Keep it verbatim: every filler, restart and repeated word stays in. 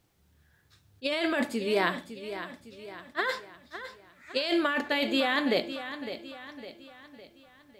ಏನ್ ಮಾಡ್ತಿದ್ಯಾ ಏನ್ ಮಾಡ್ತಾ ಇದೀಯಾ ಅಂದೆ